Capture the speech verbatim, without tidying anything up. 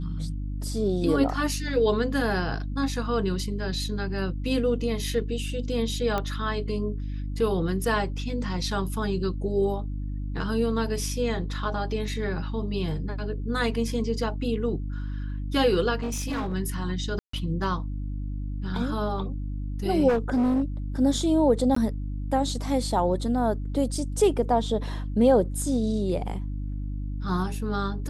记忆因为了。它是我们的那时候流行的是那个闭路电视，必须电视要插一根，就我们在天台上放一个锅，然后用那个线插到电视后面，那个那一根线就叫闭路，要有那根线我们才能收到频道。然哎，后那对，我可能可能是因为我真的很当时太小，我真的对这这个倒是没有记忆耶。啊，是吗？